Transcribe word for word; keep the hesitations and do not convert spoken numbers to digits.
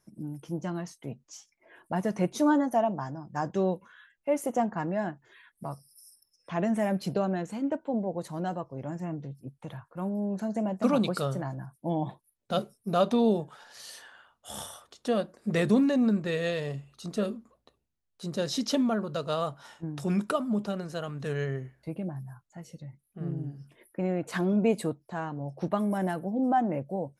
음, 긴장할 수도 있지. 맞아, 대충 하는 사람 많아. 나도 헬스장 가면 막 다른 사람 지도하면서 핸드폰 보고 전화 받고 이런 사람들 있더라. 그런 선생님한테 받고 그러니까 싶진 않아. 어, 나 나도 하, 진짜 내 돈 냈는데 진짜 진짜 시쳇말로다가 음, 돈값 못하는 사람들. 되게 많아, 사실은. 음, 음, 그 장비 좋다, 뭐 구박만 하고 혼만 내고